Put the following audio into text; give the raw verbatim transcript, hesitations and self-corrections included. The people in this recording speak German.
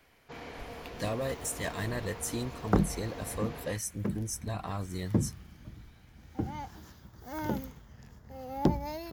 Dabei ist er einer der zehn kommerziell erfolgreichsten Künstler Asiens.